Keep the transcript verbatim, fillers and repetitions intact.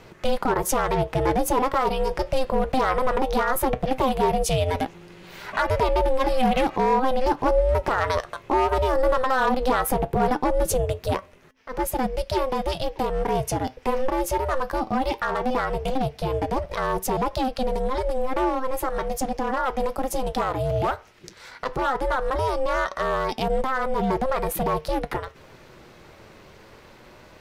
തീ കുറച്ചാണ് വെക്കുന്നത്. ചില കാര്യങ്ങൾക്ക് തീ കൂട്ടിയാണ് നമ്മൾ ഗ്യാസ് അടുപ്പിൽ കൈകാര്യം ചെയ്യുന്നത്. അത് തന്നെ നിങ്ങൾ ഈ ഒരു ഓവനിൽ ഒന്ന് കാണുക. ഓവനെ ഒന്ന് നമ്മൾ ആ ഒരു ഗ്യാസ് അടുപ്പ് പോലെ ഒന്ന് ചിന്തിക്കുക. അപ്പോൾ ശ്രദ്ധിക്കേണ്ടത് ഈ ടെമ്പറേച്ചർ ടെമ്പറേച്ചർ നമുക്ക് ഒരു അളവിലാണ് ഇതിൽ വെക്കേണ്ടത്. ചില കേക്കിന് നിങ്ങൾ നിങ്ങളുടെ ഓവനെ സംബന്ധിച്ചിടത്തോളം അതിനെക്കുറിച്ച് എനിക്ക് അറിയില്ല. അപ്പോൾ അത് നമ്മൾ തന്നെ എന്താണെന്നുള്ളത് മനസ്സിലാക്കി എടുക്കണം.